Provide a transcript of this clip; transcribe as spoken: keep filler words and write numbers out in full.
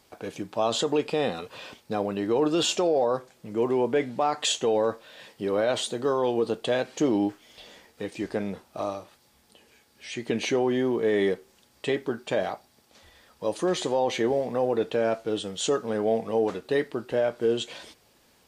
if you possibly can. Now when you go to the store, you go to a big box store, you ask the girl with a tattoo if you can, uh, she can show you a tapered tap. Well, first of all, she won't know what a tap is, and certainly won't know what a tapered tap is.